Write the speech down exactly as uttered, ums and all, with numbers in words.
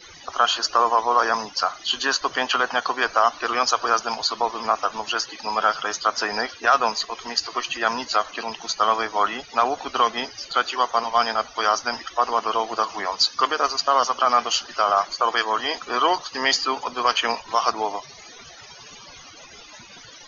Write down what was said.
na trasie Stalowa Wola-Jamnica. trzydziestopięcioletnia kobieta, kierująca pojazdem osobowym na tarnobrzeskich numerach rejestracyjnych, jadąc od miejscowości Jamnica w kierunku Stalowej Woli, na łuku drogi straciła panowanie nad pojazdem i wpadła do rowu dachując. Kobieta została zabrana do szpitala w Stalowej Woli. Ruch w tym miejscu odbywa się wahadłowo.